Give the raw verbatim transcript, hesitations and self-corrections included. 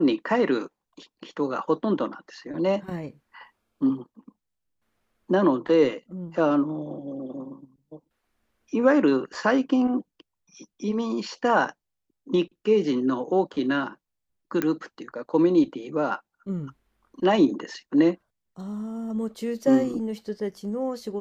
に帰る人がほとんどなんですよね。はい。うん、なので、うん、あのいわゆる最近移民した日系人の大きなグループっていうかコミュニティはうん。ないんですよね。ああ、もう駐在うん、員の人たちの仕